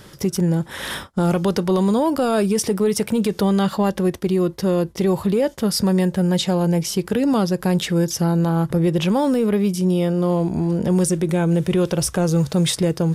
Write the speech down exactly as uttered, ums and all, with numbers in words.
Действительно, работы было много. Если говорить о книге, то она охватывает период трех лет с момента начала аннексии Крыма. Заканчивается она победой Джамала на Евровидении, но мы забегаем наперед, рассказываем в том числе о том,